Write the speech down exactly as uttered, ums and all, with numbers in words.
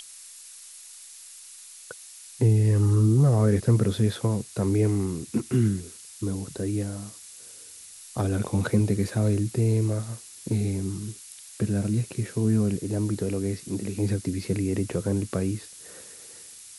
Eh, no, a ver, está en proceso. También me gustaría hablar con gente que sabe el tema. em, pero la realidad es que yo veo el, el ámbito de lo que es inteligencia artificial y derecho acá en el país.